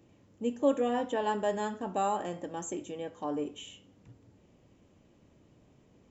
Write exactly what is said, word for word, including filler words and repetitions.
Nicoll Drive Jalan Benaan Kapal and Temasek Junior College